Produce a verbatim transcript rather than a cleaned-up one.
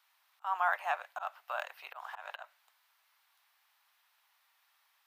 Um, I already have it up, but if you don't have it up.